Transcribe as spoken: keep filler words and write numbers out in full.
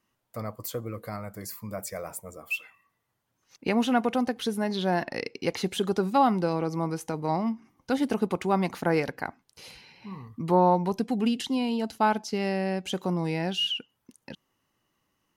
to na potrzeby lokalne to jest Fundacja Las na Zawsze. Ja muszę na początek przyznać, że jak się przygotowywałam do rozmowy z tobą, to się trochę poczułam jak frajerka. Hmm. Bo, bo ty publicznie i otwarcie przekonujesz,